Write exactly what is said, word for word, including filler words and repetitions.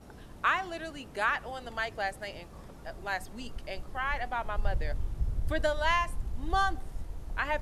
I literally got on the mic last night and uh, last week and cried about my mother for the last month. I have